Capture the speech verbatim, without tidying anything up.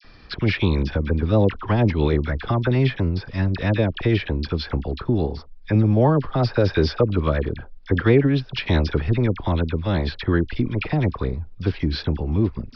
Machines have been developed gradually by combinations and adaptations of simple tools, and the more a process is subdivided, the greater is the chance of hitting upon a device to repeat mechanically the few simple movements.